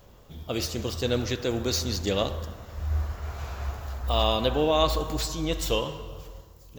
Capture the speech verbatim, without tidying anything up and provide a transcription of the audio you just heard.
a vy s tím prostě nemůžete vůbec nic dělat, a nebo vás opustí něco,